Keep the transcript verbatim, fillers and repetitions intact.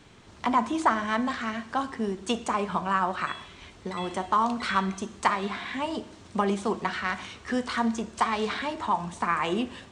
อันดับที่สามนะคะก็คือจิตใจของเราค่ะเราจะต้องทำจิตใจให้บริสุทธิ์นะคะคือทำจิตใจให้ผ่องใส